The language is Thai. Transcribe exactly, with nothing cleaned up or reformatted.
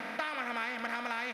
ต้ามาทำไมมาทำอะไร